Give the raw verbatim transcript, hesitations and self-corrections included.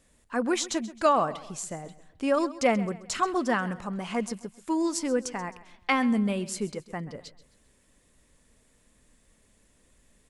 "I wish to God," he said, "the old den would tumble down upon the heads of the fools who attack and the knaves who defend it."